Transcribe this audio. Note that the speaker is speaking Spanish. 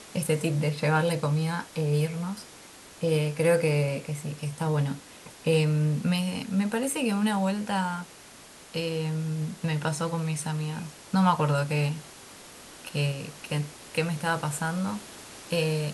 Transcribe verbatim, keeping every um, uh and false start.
este tip de llevarle comida e irnos. Eh, creo que, que sí, que está bueno. Eh, me, me parece que una vuelta eh, me pasó con mis amigas. No me acuerdo qué, qué, qué- qué me estaba pasando. Eh,